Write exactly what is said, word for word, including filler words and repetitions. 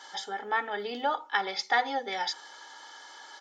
a su hermano Lilo al estadio de Ascot.